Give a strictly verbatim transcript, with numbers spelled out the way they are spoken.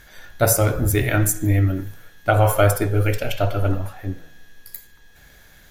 Das sollten Sie ernst nehmen, darauf weist die Berichterstatterin auch hin.